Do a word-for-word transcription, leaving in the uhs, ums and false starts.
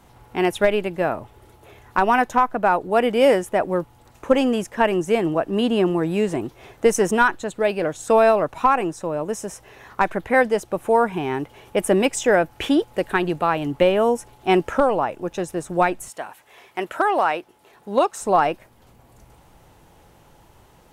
and it's ready to go. I want to talk about what it is that we're putting these cuttings in, what medium we're using. This is not just regular soil or potting soil. This is, I prepared this beforehand. It's a mixture of peat, the kind you buy in bales, and perlite, which is this white stuff. And perlite looks like